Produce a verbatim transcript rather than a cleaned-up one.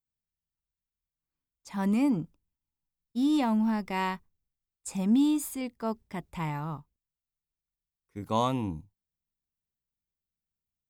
저는 이 영화가 재미있을 것 같아요. 그건